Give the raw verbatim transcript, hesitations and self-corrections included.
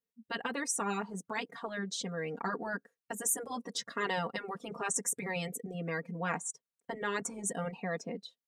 but others saw his bright-colored, shimmering artwork as a symbol of the Chicano and working-class experience in the American West, a nod to his own heritage.